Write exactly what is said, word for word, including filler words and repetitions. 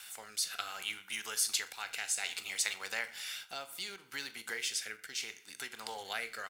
platforms uh, you, you listen to your podcast at. You can hear us anywhere there. Uh, if you would really be gracious, I'd appreciate leaving a little like or